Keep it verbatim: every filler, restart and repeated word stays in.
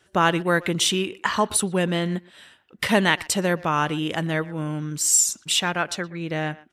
body work, and she helps women connect to their body and their wombs. Shout out to Rita.